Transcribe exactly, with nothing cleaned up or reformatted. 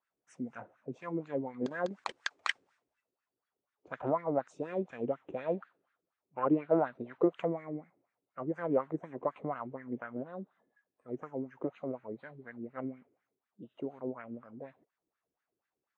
있습니다. 시험 문제 보면 자, 도망가면 지하이, 자, 이렇게 머리에 걸려서 육각형만 여기서 여기서 육각형만 안 보입니다면 여기서 보면 육각형만 보이죠? 이건 얘가 뭐 이쪽으로 가는 건데